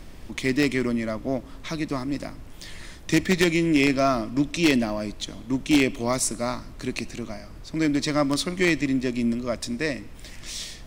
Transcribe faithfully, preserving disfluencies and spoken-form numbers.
계대 결혼이라고 하기도 합니다. 대표적인 예가 룻기에 나와 있죠. 룻기에 보아스가 그렇게 들어가요. 성도님들, 제가 한번 설교해 드린 적이 있는 것 같은데